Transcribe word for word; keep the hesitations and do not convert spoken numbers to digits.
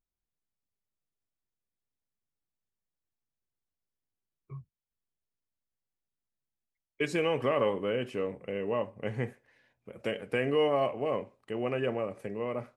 Sí, sí, no, claro, de hecho, eh, wow. Te- tengo, ah, wow, qué buena llamada. Tengo ahora